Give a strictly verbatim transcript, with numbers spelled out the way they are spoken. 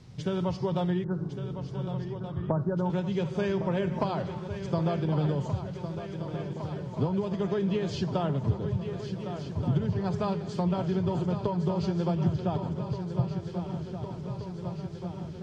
Shtetet Bashkuara të Amerikës, Shtetet Bashkuara të Amerikës, Partia Demokratike theu për herë të parë standardin e vendosur. Dhe unë dua t'i kërkoj ndjes shqiptarëve për këtë. Ndryshe nga standardi vendosur me Tom Doshin dhe Van Gjyk Shtaka.